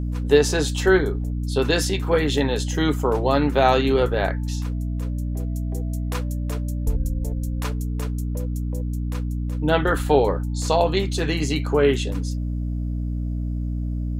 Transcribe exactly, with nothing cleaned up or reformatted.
This is true, so this equation is true for one value of x. Number four, solve each of these equations.